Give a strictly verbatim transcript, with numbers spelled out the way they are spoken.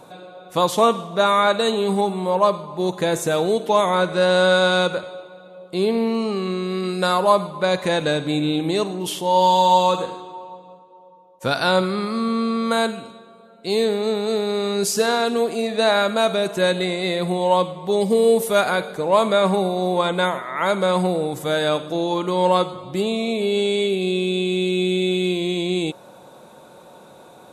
فصب عليهم ربك سوط عذاب إن ربك لبالمرصاد فأما الإنسان إذا ما ابتليه ربه فأكرمه ونعمه فيقول ربي